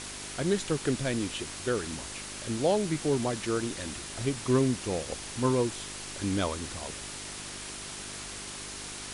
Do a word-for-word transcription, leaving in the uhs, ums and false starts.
I missed our companionship very much, and long before my journey ended, I had grown dull, morose, and melancholy.